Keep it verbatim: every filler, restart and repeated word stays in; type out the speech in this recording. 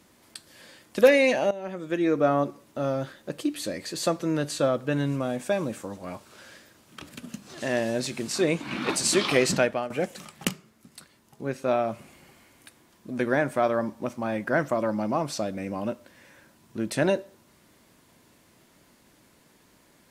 Today uh, I have a video about uh, a keepsake. It's something that's uh, been in my family for a while. And as you can see, it's a suitcase type object with uh, the grandfather, with my grandfather on my mom's side name on it, Lieutenant